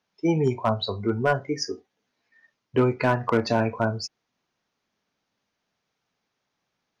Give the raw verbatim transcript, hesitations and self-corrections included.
ที่มีความสมดุลมากที่สุดโดยการกระจายความ